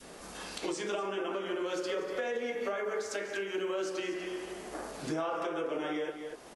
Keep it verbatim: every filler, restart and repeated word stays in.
उसी तरह हमने नमल यूनिवर्सिटी, पहली प्राइवेट सेक्टर यूनिवर्सिटी देहात के अंदर बनाई है।